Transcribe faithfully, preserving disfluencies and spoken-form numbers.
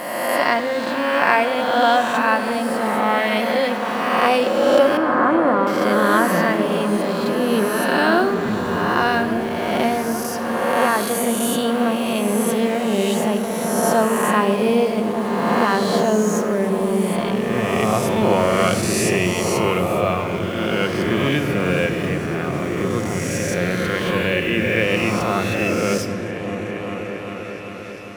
I love traveling so hard. I don't know how often um, and yeah, just like seeing my hands here, and you're just like so excited, and yeah, shows were amazing. That's more like the same sort of um, experience that came out. You look at the same in person.